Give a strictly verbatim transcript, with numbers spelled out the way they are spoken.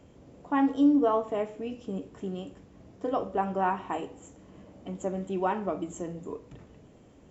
Kwan In Welfare Free Clinic Telok Blangah Heights and Seventy One Robinson Road